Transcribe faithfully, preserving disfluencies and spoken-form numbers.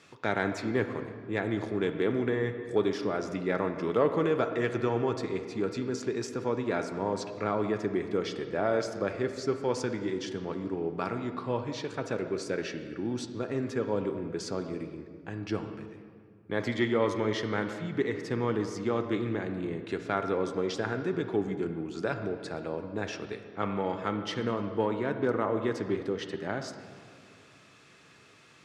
قرنطینه کنه، یعنی خونه بمونه، خودش رو از دیگران جدا کنه و اقدامات احتیاطی مثل استفاده از ماسک، رعایت بهداشت دست و حفظ فاصله اجتماعی رو برای کاهش خطر گسترش ویروس و انتقال اون به سایرین انجام بده. نتیجه آزمایش منفی به احتمال زیاد به این معنیه که فرد آزمایش دهنده به کووید نوزده مبتلا نشده، اما همچنان باید به رعایت بهداشت دست